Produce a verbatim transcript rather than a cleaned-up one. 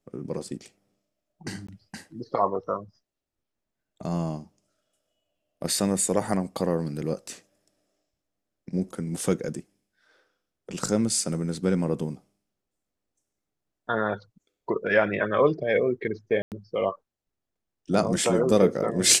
البرازيلي. دي صعبة فعلا. اه بس انا الصراحة انا مقرر من دلوقتي، ممكن المفاجأة دي. الخامس انا بالنسبة لي مارادونا. أنا ك- يعني أنا قلت هيقول كريستيانو الصراحة. لا أنا قلت مش هيقول للدرجة، كريستيانو. مش